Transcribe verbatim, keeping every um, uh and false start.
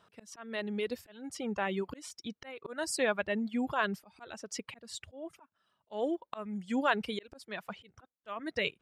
sammen med Annemette Fallentin, der er jurist, i dag undersøger, hvordan juraen forholder sig til katastrofer, og om juraen kan hjælpe os med at forhindre dommedag.